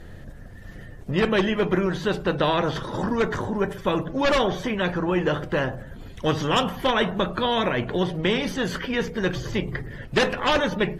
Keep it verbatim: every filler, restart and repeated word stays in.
Nee, my liewe broer, suster, daar is groot, groot fout. Oral sien ek rooi ligte. Ons land val uit mekaar uit. Ons mense is geestelik siek. Dit alles met